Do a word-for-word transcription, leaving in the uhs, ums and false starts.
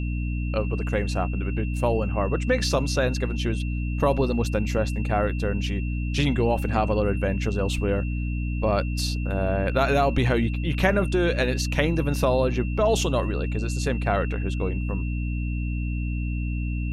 uh, where the crimes happened. It would be following her, which makes some sense given she was probably the most interesting character, and she, she can go off and have other adventures elsewhere. But uh, that that'll be how you you kind of do it, and it's kind of anthology, but also not really, because it's the same character who's going from